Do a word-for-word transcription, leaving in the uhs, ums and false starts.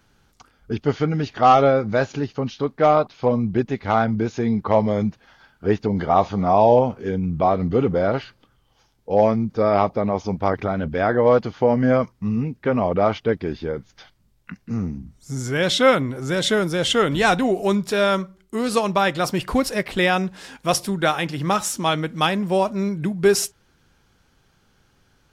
Ich befinde mich gerade westlich von Stuttgart, von Bittigheim-Bissingen kommend Richtung Grafenau in Baden-Württemberg und äh, habe dann noch so ein paar kleine Berge heute vor mir. Mhm, genau, da stecke ich jetzt. Sehr schön, sehr schön, sehr schön. Ja, du, und ähm, Öse on Bike, lass mich kurz erklären, was du da eigentlich machst, mal mit meinen Worten. Du bist